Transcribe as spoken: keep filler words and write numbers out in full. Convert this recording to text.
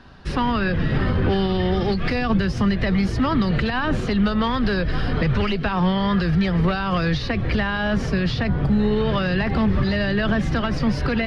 Euh, au, au cœur de son établissement, donc là c'est le moment de, pour les parents de venir voir chaque classe, chaque cours, la, la, la restauration scolaire.